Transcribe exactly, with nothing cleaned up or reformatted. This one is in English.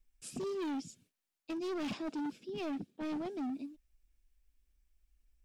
Seers, and they were held in fear by women and